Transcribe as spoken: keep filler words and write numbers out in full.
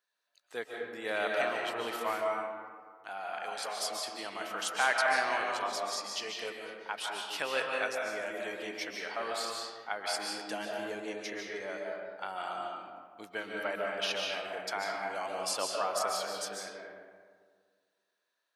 The, the uh, panel was really fun. Uh, it was awesome to be on my first PAX panel. It was awesome to see Jacob absolutely kill it as the uh, video game trivia host. Obviously, he's done video game trivia. Um, we've been invited on the show at a good time. We all know the cell processor incident.